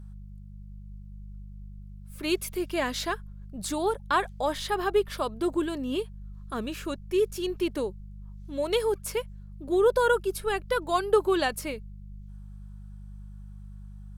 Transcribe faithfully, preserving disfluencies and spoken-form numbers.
Fridge থেকে আসা জোর আর অস্বাভাবিক শব্দগুলো নিয়ে আমি সত্যিই চিন্তিত, মনে হচ্ছে গুরুতর কিছু একটা গণ্ডগোল আছে।